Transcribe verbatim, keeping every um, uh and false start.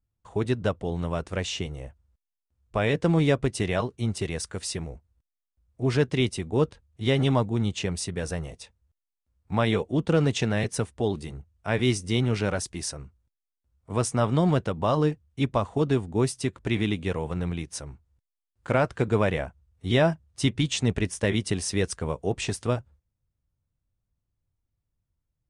ходит до полного отвращения. Поэтому я потерял интерес ко всему. Уже третий год я не могу ничем себя занять. Мое утро начинается в полдень, а весь день уже расписан. В основном это балы и походы в гости к привилегированным лицам. Кратко говоря, я типичный представитель светского общества,